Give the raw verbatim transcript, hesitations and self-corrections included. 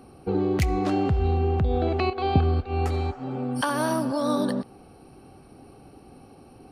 I want